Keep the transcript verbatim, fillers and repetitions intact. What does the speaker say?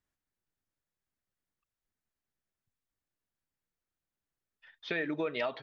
所以如果你要